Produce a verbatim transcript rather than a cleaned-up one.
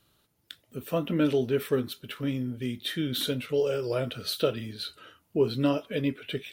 The fundamental difference between the two Central Atlanta studies was not any particular